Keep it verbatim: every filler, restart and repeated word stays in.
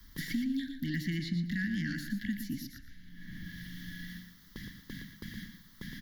Segno della sede centrale a San Francisco.